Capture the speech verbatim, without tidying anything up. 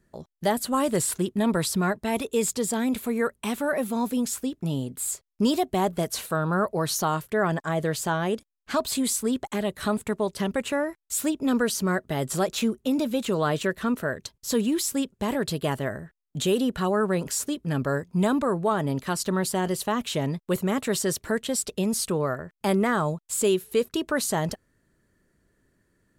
That's why the Sleep Number Smart Bed is designed for your ever-evolving sleep needs. Need a bed that's firmer or softer on either side? Helps you sleep at a comfortable temperature? Sleep Number Smart Beds let you individualize your comfort, so you sleep better together. J D Power ranks Sleep Number number one in customer satisfaction with mattresses purchased in-store. And now, save fifty percent